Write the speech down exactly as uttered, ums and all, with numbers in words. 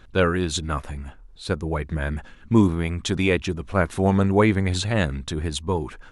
"There is nothing," said the white man, moving to the edge of the platform and waving his hand to his boat.